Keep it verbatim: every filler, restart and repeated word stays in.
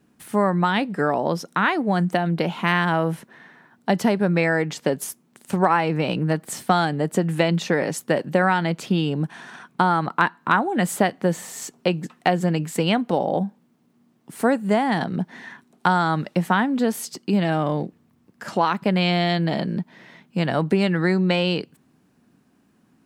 for my girls, I want them to have a type of marriage that's thriving, that's fun, that's adventurous, that they're on a team. Um, I, I want to set this ex- as an example for them. Um, if I'm just, you know, clocking in and, you know, being roommate